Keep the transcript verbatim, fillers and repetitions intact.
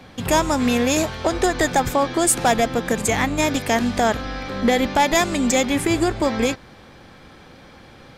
Jika memilih untuk tetap fokus pada pekerjaannya di kantor daripada menjadi figur publik